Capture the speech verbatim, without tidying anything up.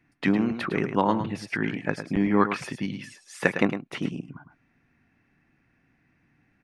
doomed to a long history as New York City's second team.